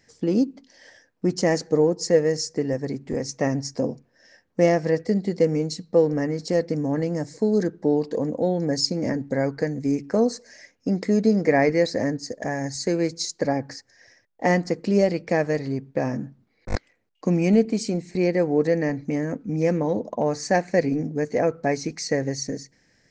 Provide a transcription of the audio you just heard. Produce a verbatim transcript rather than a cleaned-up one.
fleet, which has brought service delivery to a standstill. We have written to the municipal manager demanding a full report on all missing and broken vehicles, including graders and uh, sewage trucks, and a clear recovery plan. Communities in Vrede, Warden and Meermal are suffering without basic services.